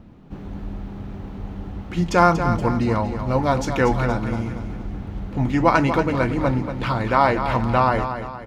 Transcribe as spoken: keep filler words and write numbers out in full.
พี่จ้างผมคนเดียวแล้วงานสเกลขนาดนี้ผมคิดว่าอันนี้ก็เป็นอะไรที่มันถ่ายได้ทำได้